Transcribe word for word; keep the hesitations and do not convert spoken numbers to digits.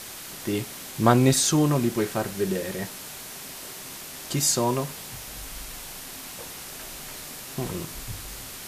ma nessuno li puoi far vedere. Chi sono? Mm.